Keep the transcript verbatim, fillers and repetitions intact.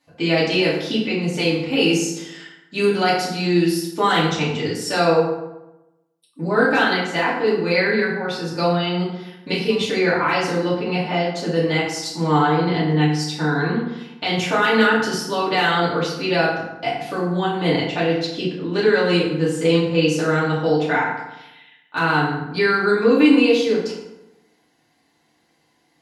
the idea of keeping the same pace, you would like to use flying changes. So work on exactly where your horse is going, making sure your eyes are looking ahead to the next line and the next turn, and try not to slow down or speed up for one minute. Try to keep literally the same pace around the whole track. Um, you're removing the issue of